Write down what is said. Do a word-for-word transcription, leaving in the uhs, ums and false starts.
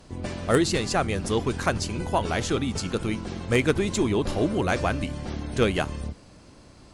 而线下面则会看情况来设立几个堆，每个堆就由头目来管理。这样，